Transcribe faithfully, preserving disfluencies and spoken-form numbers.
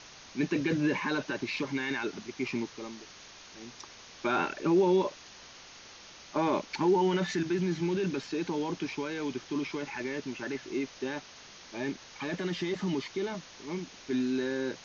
ان انت تجدد الحاله بتاعت الشحنه يعني على الابلكيشن والكلام ده، فاهم؟ فهو هو اه هو هو نفس البيزنس موديل، بس ايه طورته شويه وضفت له شويه حاجات مش عارف ايه بتاع، فاهم؟ حاجات انا شايفها مشكله تمام في ال